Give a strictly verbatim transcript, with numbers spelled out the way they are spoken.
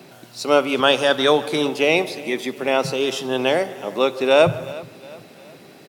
Some of you might have the old King James. It gives you pronunciation in there. I've looked it up.